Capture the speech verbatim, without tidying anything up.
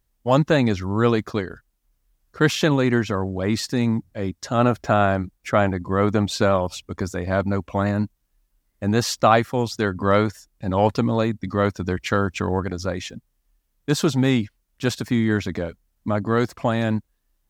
One thing is really clear. Christian leaders are wasting a ton of time trying to grow themselves because they have no plan, and this stifles their growth and ultimately the growth of their church or organization. This was me just a few years ago. My growth plan